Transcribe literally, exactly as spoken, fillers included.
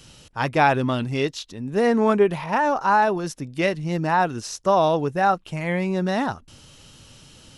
I got him unhitched and then wondered how I was to get him out of the stall without carrying him out.